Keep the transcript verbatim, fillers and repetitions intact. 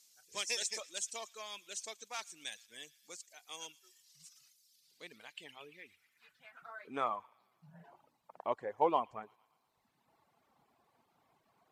Punch, let's talk. Let's talk. Um, let's talk the boxing match, man. What's um? Wait a minute, I can't hardly hear you. You can't. All right. No. Okay, hold on, Punch.